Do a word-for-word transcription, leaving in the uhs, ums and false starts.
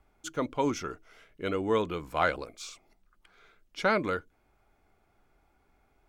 composure in a world of violence. Chandler